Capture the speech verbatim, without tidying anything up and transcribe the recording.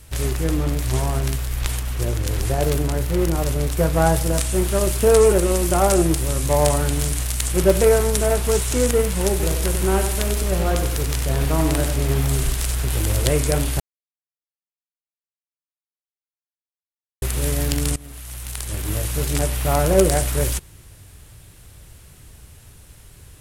Fisherman corn, that is my seed, not a week if I slept since those two little darlings were born. With the beer and dark whiskey, they hold blessed night, they hard to stand on their feet. With the little egg gum and Missus Met Charlie after